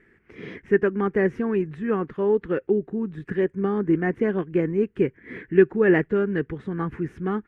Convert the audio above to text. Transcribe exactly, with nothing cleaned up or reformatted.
Cette augmentation est due, entre autres, au coût du traitement des matières organiques, le coût à la tonne pour son enfouissement